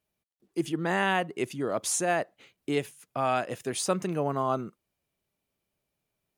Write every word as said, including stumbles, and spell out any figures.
if you're mad, if you're upset, if uh, if there's something going on